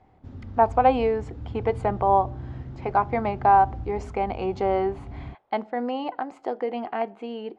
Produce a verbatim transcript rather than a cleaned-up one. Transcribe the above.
That's what I use. Keep it simple. Take off your makeup. Your skin ages. And for me, I'm still getting Adid